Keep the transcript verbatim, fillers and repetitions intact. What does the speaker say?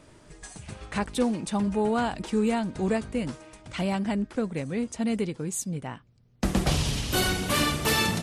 각종 정보와 교양, 오락 등 다양한 프로그램을 전해드리고 있습니다.